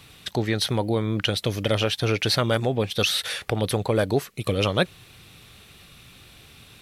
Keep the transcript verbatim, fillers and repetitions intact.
więc mogłem często wdrażać te rzeczy samemu, bądź też z pomocą kolegów i koleżanek.